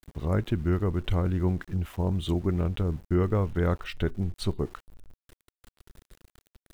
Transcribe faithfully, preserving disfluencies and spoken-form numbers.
breite Bürgerbeteiligung in Form sogenannter Bürgerwerkstätten zurück.